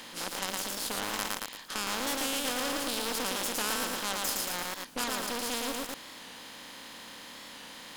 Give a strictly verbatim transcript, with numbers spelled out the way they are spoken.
我们谈情说爱。好，那第一个问题，我想也是大家很好奇哦。那我就先